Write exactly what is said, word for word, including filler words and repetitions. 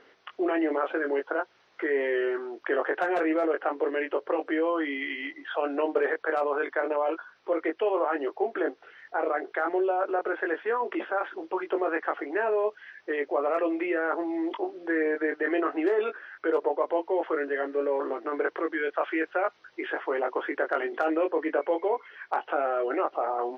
un año más se demuestra que, que los que están arriba lo están por méritos propios y, y son nombres esperados del carnaval porque todos los años cumplen. Arrancamos la, la preselección quizás un poquito más descafeinado, eh, cuadraron días un, un de, de, de menos nivel, pero poco a poco fueron llegando los, los nombres propios de esta fiesta y se fue la cosita calentando poquito a poco hasta bueno hasta un